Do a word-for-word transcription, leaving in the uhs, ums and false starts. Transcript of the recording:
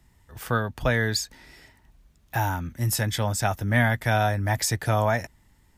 for players um, in Central and South America and Mexico. I